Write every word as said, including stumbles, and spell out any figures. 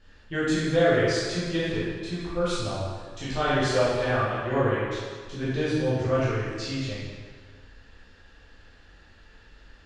You're too various, too gifted, too personal to tie yourself down at your age to the dismal drudgery of teaching.